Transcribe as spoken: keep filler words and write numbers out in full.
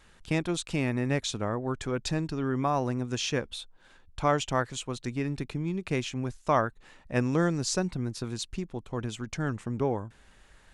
Kantos Kan and Exodar were to attend to the remodeling of the ships. Tars Tarkas was to get into communication with Thark and learn the sentiments of his people toward his return from Dor.